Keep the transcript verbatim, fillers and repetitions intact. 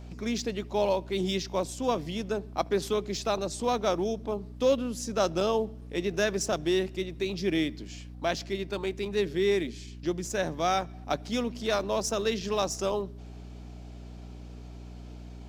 ciclista de coloca em risco a sua vida, a pessoa que está na sua garupa. Todo cidadão, ele deve saber que ele tem direitos, mas que ele também tem deveres de observar aquilo que a nossa legislação